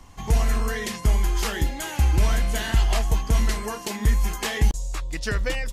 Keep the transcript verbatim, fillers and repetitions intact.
Born and raised on the trade. One time offer, come and work for me today. Get your advance